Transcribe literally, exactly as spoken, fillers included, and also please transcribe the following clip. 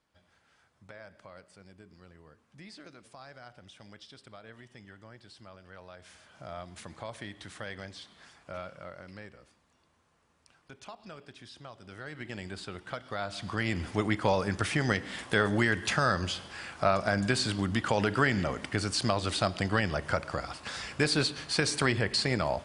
bad parts, and it didn't really work. These are the five atoms from which just about everything you're going to smell in real life, um, from coffee to fragrance, uh, are, are made of. The top note that you smelled at the very beginning, this sort of cut grass green, what we call in perfumery, there are weird terms, uh, and this is, would be called a green note because it smells of something green like cut grass. This is cis three hexenol.